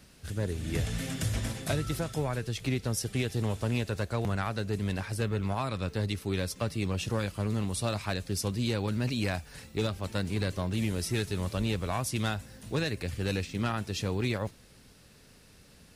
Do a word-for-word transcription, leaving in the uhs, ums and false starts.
إخباري. الاتفاق على تشكيل تنسيقية وطنية تتكون من عدد من أحزاب المعارضة تهدف إلى إسقاط مشروع قانون المصالحة الاقتصادية والمالية، إضافة إلى تنظيم مسيرة وطنية بالعاصمة، وذلك خلال اجتماع تشاوري